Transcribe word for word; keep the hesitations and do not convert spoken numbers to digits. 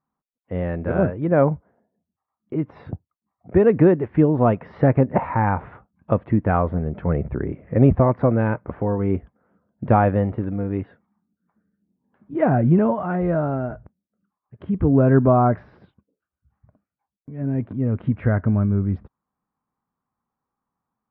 And, yeah. uh, you know, it's been a good, it feels like, second half of two thousand twenty-three. Any thoughts on that before we dive into the movies? Yeah, you know, I uh, keep a letterbox, and I, you know, keep track of my movies.